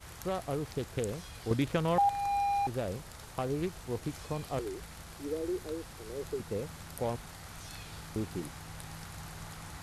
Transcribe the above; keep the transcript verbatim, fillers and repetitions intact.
আৰু শেষে অডিশ্যনৰ যায় শাৰীৰিক প্ৰশিক্ষণ আৰু তিৱাৰী আৰু খানৰ সৈতে কৰ্ম কৰিছিল।